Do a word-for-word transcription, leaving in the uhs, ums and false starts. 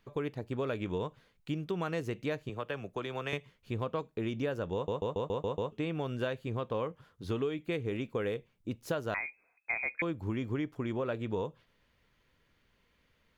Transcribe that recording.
কৰি থাকিব লাগিব কিন্তু মানে যেতিয়া সিহঁতে মুকলি মনে সিহঁতক এৰি দিয়া যাব তেই মন যায় সিহঁতৰ জলৈকে হেৰি কৰে ইচ্ছা যায় ঘূৰি ঘূৰি ফুৰিব লাগিব